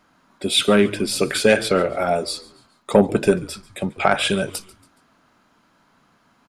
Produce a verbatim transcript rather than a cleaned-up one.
described his successor as "competent, compassionate".